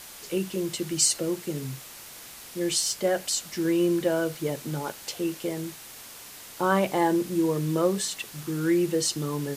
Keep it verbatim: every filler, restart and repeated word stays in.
aching to be spoken, your steps dreamed of yet not taken. I am your most grievous moment.